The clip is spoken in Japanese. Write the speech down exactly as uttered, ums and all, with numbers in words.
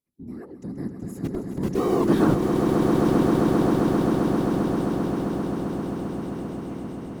なんとなんとその鼓動が